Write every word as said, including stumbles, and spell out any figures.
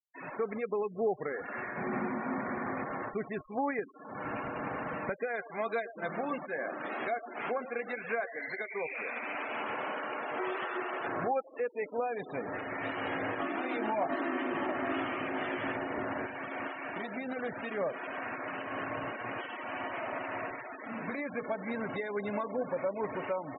чтобы не было гофры. Существует такая вспомогательная функция, как контрдержатель заготовки. Вот этой клавишей мы его придвинули вперед. Ближе подвинуть я его не могу, потому что там